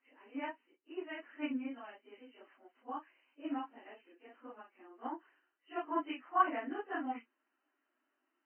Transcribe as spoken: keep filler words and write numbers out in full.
alias Yvette Regnier dans la série sur France trois, est morte à l'âge de quatre-vingt-quinze ans. Sur grand écran, elle a notamment